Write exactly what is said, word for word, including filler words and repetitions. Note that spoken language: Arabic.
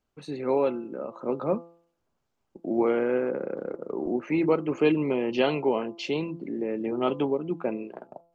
سكورسيزي هو اللي اخرجها. و... وفي برضو فيلم جانجو انشيند ليوناردو برضو كان